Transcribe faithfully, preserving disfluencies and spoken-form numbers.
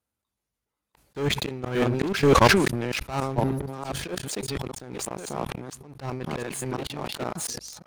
Durch den neuen Duschkopf sparen wir fünfzig Prozent Wasser und damit letztendlich auch Gas.